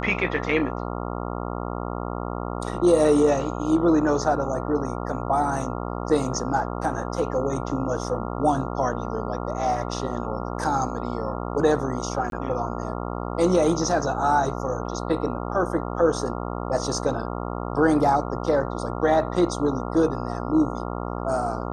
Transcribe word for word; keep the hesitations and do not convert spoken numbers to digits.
peak entertainment. Yeah, yeah, he really knows how to like really combine things and not kind of take away too much from one part, either like the action or the comedy or whatever he's trying to put on there. And yeah, he just has an eye for just picking the perfect person that's just gonna bring out the characters. Like Brad Pitt's really good in that movie. Uh,